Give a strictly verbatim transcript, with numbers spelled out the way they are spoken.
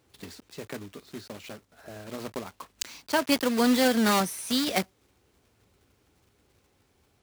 stesso sia accaduto sui social. Eh, Rosa Polacco. Ciao Pietro, buongiorno. Sì, è